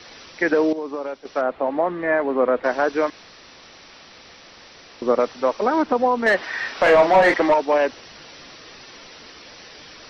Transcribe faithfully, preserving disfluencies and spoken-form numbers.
که در وزارت صحت عامه میه، وزارت حج، وزارت داخله و تمام پیام‌هایی که ما باید